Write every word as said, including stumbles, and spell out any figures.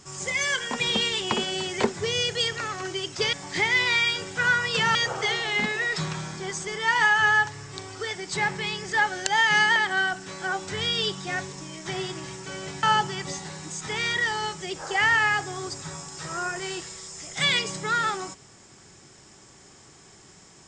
Trappings of love, I'll be captivated. Our lips instead of the gallows, party hangs from